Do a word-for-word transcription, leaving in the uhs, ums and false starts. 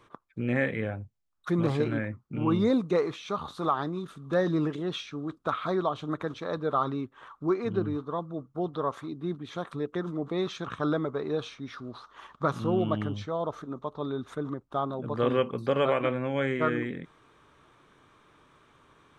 في النهائي يعني. في ماتش النهائي، النهائي. امم. ويلجأ الشخص العنيف ده للغش والتحايل عشان ما كانش قادر عليه، وقدر امم. يضربه ببودرة في ايديه بشكل غير مباشر خلاه ما بقاش يشوف. بس هو ما امم. كانش يعرف ان بطل الفيلم بتاعنا وبطل اتدرب القصة اتدرب على بتاعتنا ان هو كان ي...